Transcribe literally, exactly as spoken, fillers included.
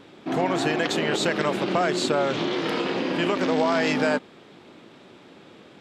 Corners here, next thing you're second off the pace. So if you look at the way that